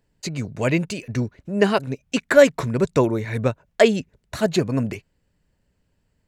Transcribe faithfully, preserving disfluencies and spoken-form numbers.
ꯁꯤꯒꯤ ꯋꯥꯔꯦꯟꯇꯤ ꯑꯗꯨ ꯅꯍꯥꯛꯅ ꯏꯀꯥꯏ ꯈꯨꯝꯅꯕ ꯇꯧꯔꯣꯏ ꯍꯥꯏꯕ ꯑꯩ ꯊꯥꯖꯕ ꯉꯝꯗꯦ꯫